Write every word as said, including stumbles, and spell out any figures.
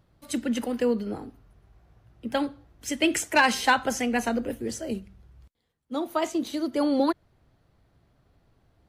tipo de conteúdo, não. Então, você tem que escrachar pra ser engraçado, eu prefiro isso aí. Não faz sentido ter um monte